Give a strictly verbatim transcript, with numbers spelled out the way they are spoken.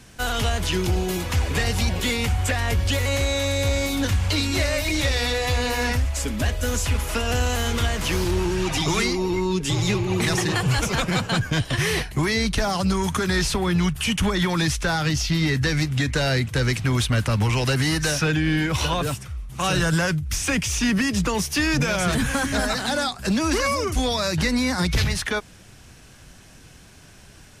Radio, David Guetta again. Yeah, yeah. Ce matin sur Fun Radio. Dio, oui. Dio. Merci. Oui, car nous connaissons et nous tutoyons les stars ici. Et David Guetta est avec nous ce matin. Bonjour David. Salut. Oh, il oh, y a de la sexy bitch dans le studio. euh, alors, nous avons pour euh, gagner un caméscope.